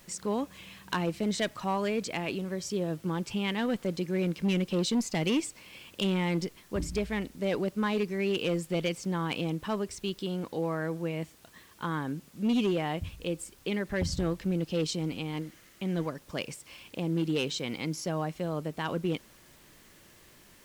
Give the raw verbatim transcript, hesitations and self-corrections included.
School. I finished up college at University of Montana with a degree in communication studies, and what's different that with my degree is that it's not in public speaking or with um, media. It's interpersonal communication and in the workplace and mediation, and so I feel that that would be an